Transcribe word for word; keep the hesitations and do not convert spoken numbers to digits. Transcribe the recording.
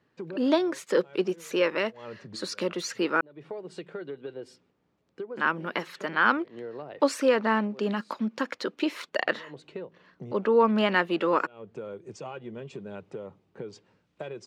Längst upp i ditt C V så ska du skriva namn och efternamn och sedan dina kontaktuppgifter. Och då menar vi då